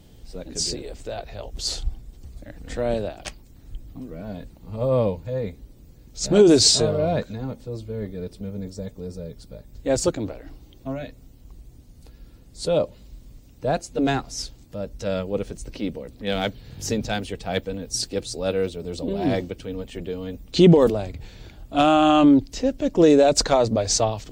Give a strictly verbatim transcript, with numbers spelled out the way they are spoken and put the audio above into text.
So that could Let's see it. if that helps. There, try that. All right. Oh, hey. Smooth That's, as silk. All right. Now it feels very good. It's moving exactly as I expect. Yeah, it's looking better. All right. So that's the mouse. But uh, what if it's the keyboard? You know, I've seen times you're typing, it skips letters, or there's a mm. lag between what you're doing. Keyboard lag. Um, typically, that's caused by software.